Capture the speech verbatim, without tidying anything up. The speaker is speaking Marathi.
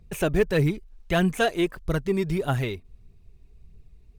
सभेतही त्यांचा एक प्रतिनिधी आहे.